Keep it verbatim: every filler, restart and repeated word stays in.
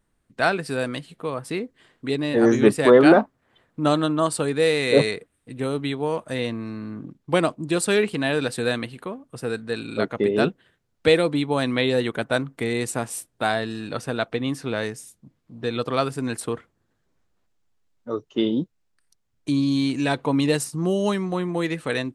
tal, de Ciudad de México, así, viene a ¿Eres de vivirse acá. Puebla? No, no, no, soy de, yo vivo en, bueno, yo soy originario de la Ciudad de México, o sea, de, de la Ok. capital, pero vivo en Mérida, Yucatán, que es hasta el, o sea, la península es, del otro lado es en el sur. Ok. Y la comida es muy, muy, muy diferente.